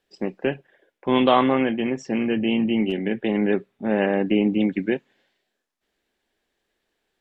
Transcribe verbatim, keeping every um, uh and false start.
Kesinlikle. Bunun da ana nedeni senin de değindiğin gibi, benim de e, değindiğim gibi